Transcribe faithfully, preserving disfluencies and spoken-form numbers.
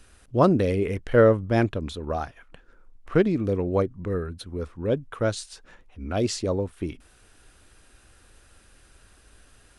One day a pair of bantams arrived, pretty little white birds with red crests and nice yellow feet.